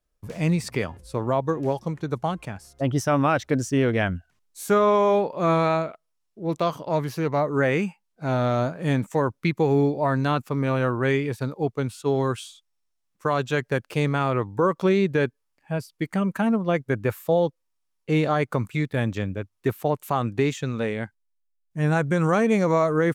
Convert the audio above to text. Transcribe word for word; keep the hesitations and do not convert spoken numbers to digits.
of any scale. So Robert, welcome to the podcast. Thank you so much. Good to see you again. So uh, we'll talk obviously about Ray. Uh, and for people who are not familiar, Ray is an open source project that came out of Berkeley that has become kind of like the default A I compute engine, the default foundation layer. And I've been writing about Ray